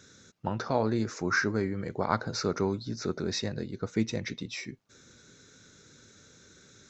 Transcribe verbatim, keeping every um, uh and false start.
蒙特奥利弗是位于美国阿肯色州伊泽德县的一个非建制地区。